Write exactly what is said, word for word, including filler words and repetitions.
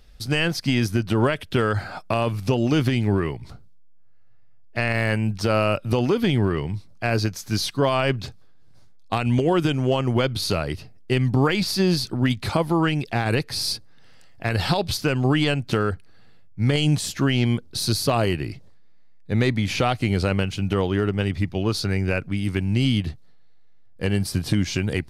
Poznansky is the director of The Living Room. And uh, The Living Room, as it's described on more than one website, embraces recovering addicts and helps them re-enter mainstream society. It may be shocking, as I mentioned earlier, to many people listening that we even need an institution, a